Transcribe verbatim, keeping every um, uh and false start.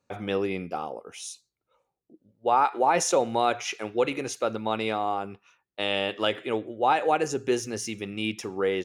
million dollars. Why why so much, and what are you gonna spend the money on? And, like, you know, why why does a business even need to raise